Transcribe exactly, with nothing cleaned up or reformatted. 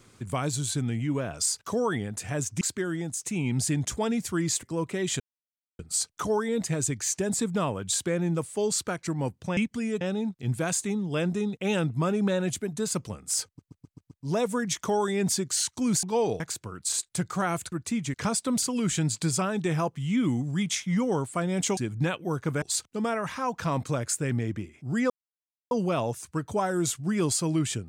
Advisors in the U S, Corient has experienced teams in twenty-three locations. Corient has extensive knowledge spanning the full spectrum of planning, investing, lending, and money management disciplines. Leverage Corient's exclusive goal experts to craft strategic custom solutions designed to help you reach your financial network of events, no matter how complex they may be. Real wealth requires real solutions.